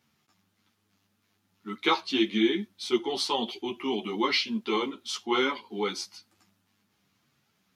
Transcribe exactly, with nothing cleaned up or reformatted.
Le quartier gay se concentre autour de Washington Square West.